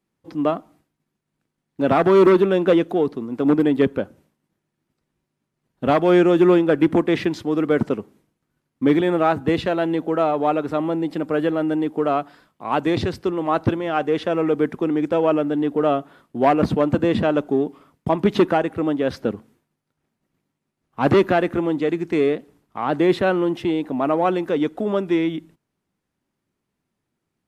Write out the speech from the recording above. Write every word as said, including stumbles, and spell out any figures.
అవుతుందా? ఇంకా రాబోయే రోజుల్లో ఇంకా ఎక్కువ అవుతుంది. ఇంతకుముందు నేను చెప్పా, రాబోయే రోజుల్లో ఇంకా డిపోటేషన్స్ మొదలు పెడతారు. మిగిలిన రా దేశాలన్నీ కూడా వాళ్ళకు సంబంధించిన ప్రజలందరినీ కూడా ఆ దేశస్తులను మాత్రమే ఆ దేశాలలో పెట్టుకొని మిగతా వాళ్ళందరినీ కూడా వాళ్ళ స్వంత దేశాలకు పంపించే కార్యక్రమం చేస్తారు. అదే కార్యక్రమం జరిగితే ఆ దేశాల నుంచి ఇంకా మన వాళ్ళు ఇంకా ఎక్కువ మంది